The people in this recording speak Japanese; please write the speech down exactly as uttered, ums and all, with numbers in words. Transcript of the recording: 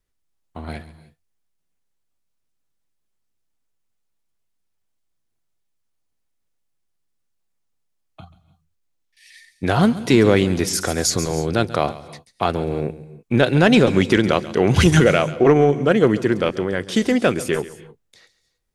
はい。なんて言えばいいんですかね、その、なんか、あの、な、何が向いてるんだって思いながら、俺も何が向いてるんだって思いながら聞いてみたんですよ。